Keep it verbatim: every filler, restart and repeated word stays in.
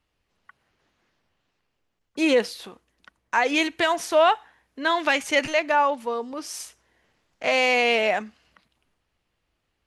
Isso. Aí ele pensou, não vai ser legal, vamos, é,